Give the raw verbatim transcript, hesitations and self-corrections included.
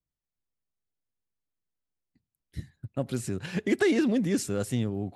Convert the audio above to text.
Não precisa. E tem isso, muito disso. Assim, o,